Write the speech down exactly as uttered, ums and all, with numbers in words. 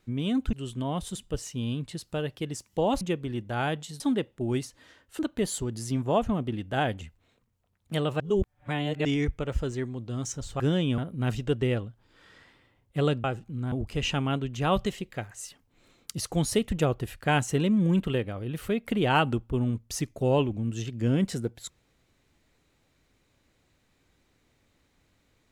dos nossos pacientes para que eles possam de habilidades. Depois, quando a pessoa desenvolve uma habilidade, ela vai ter para fazer mudança, só ganha na vida dela. Ela na, o que é chamado de autoeficácia. Esse conceito de autoeficácia ele é muito legal. Ele foi criado por um psicólogo, um dos gigantes da psicologia.